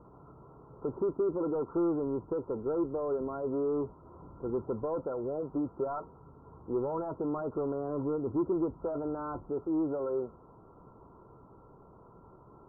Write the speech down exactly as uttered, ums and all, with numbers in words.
For two people to go cruising, you've picked a great boat in my view, because it's a boat that won't beat you up. You won't have to micromanage it. If you can get seven knots this easily,